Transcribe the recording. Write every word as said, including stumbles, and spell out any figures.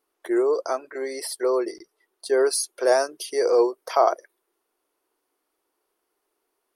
Grow angry slowly, there's plenty of time.